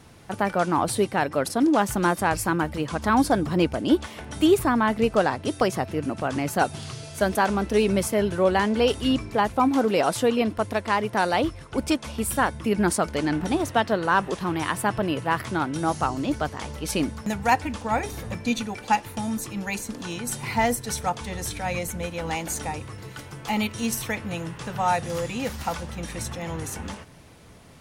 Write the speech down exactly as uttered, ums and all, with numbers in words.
दर्ता गर्न अस्वीकार गर्छन् वा समाचार सामग्री हटाउँछन् भने पनि ती सामग्रीको लागि पैसा तिर्नुपर्नेछ। सञ्चार मन्त्री मिसेल रोल्यान्डले यी प्लेटफर्महरूले अस्ट्रेलियन पत्रकारितालाई उचित हिस्सा तिर्न सक्दैनन् भने यसबाट लाभ उठाउने आशा पनि राख्न नपाउने बताएकी छिन्। The rapid growth of digital platforms in recent years has disrupted Australia's media landscape and it is threatening the viability of public interest journalism.